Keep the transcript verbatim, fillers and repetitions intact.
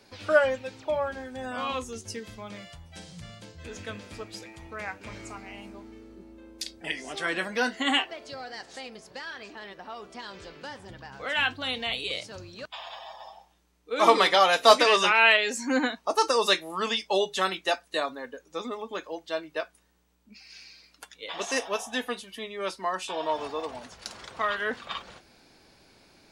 Right in the corner now. Oh, this is too funny. This gun flips the crap when it's on an angle. Hey, you want to try a different gun? I bet you're that famous bounty hunter the whole town's a buzzing about. We're not playing that yet. So you. Oh my god! I thought that was like. Eyes. I thought that was like really old Johnny Depp down there. Doesn't it look like old Johnny Depp? Yes. What's the, what's the difference between U S Marshal and all those other ones? Harder.